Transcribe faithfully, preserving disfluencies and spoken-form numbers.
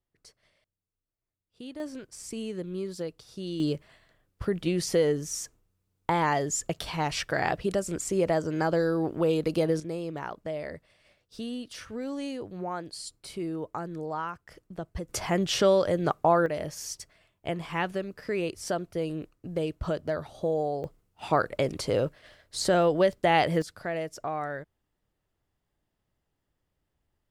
He doesn't see the music he produces as a cash grab. He doesn't see it as another way to get his name out there. He truly wants to unlock the potential in the artist and have them create something they put their whole heart into. So with that, his credits are